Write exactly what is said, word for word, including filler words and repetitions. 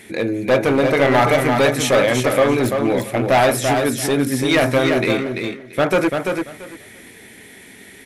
الداتا اللي انت جمعتها في بدايه الشهر، يعني انت في اول اسبوع، فانت عايز تشوف السيلز دي هتعمل ايه، فانت فانت